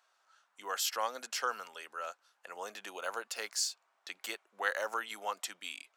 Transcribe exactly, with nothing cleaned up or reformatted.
You are strong and determined, Libra, and willing to do whatever it takes to get wherever you want to be.